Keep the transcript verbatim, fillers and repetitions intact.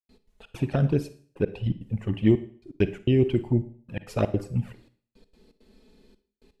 Significant is that he introduced the trio to Cuban exiles in France.